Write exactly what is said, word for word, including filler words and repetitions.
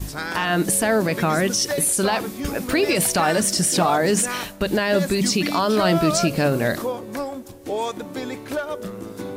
Um, Sarah Rickard, celeb- previous stylist to stars, but now boutique, online boutique owner.